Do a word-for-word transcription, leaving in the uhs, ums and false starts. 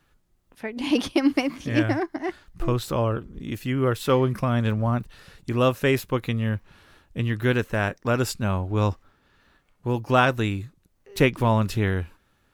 for taking with you. Yeah. Post all. If you are so inclined and want, you love Facebook and you're and you're good at that, let us know. We'll we'll gladly take volunteer.